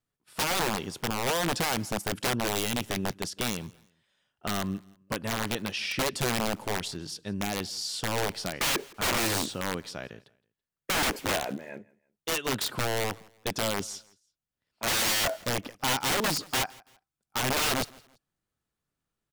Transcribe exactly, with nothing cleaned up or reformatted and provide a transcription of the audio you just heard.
finally, it's been a long time since they've done really anything with this game. Um, but now we're getting a shit ton of new courses, and that is so exciting. I'm so excited. It's rad, man. It looks cool. It does. Uh, like I, I was, I, I was